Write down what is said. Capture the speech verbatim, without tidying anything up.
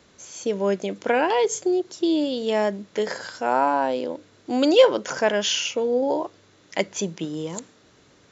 Сегодня праздники, я отдыхаю. Мне вот хорошо. А тебе?